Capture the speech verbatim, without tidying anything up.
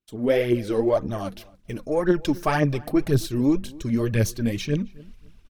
Waze or whatnot, in order to find the quickest route to your destination,